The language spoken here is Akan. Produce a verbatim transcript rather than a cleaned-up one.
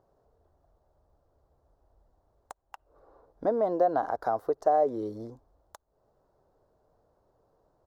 Memenda na akamfo taa yɛ eyi.